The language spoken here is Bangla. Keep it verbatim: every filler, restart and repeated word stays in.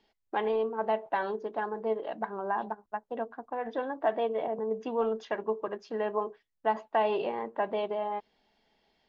মানে মাদার টাং যেটা আমাদের বাংলা, বাংলাকে রক্ষা করার জন্য তাদের আহ, মানে জীবন উৎসর্গ করেছিল, এবং রাস্তায় আহ, তাদের